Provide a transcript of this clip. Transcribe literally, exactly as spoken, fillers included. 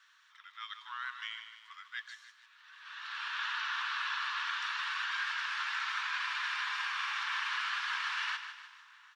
another crime meme for the next.